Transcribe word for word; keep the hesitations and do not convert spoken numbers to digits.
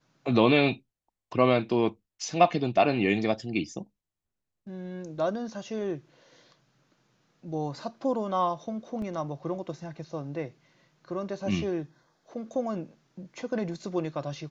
너는 그러면 또 생각해둔 다른 여행지 같은 게 있어? 음, 나는 사실 뭐 삿포로나 홍콩이나 뭐 그런 것도 생각했었는데, 그런데 응. 사실 홍콩은 최근에 뉴스 보니까 다시